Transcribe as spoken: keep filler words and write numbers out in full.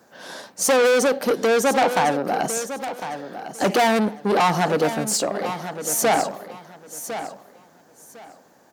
So there's a there's about so five there's of a, us. There's about five of us. Again, we all have Again, a different story. We all have a different so, story. So.